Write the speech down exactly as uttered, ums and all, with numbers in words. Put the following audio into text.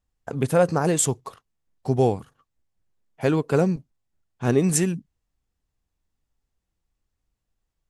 بثلاث معالق سكر كبار. حلو الكلام. هننزل.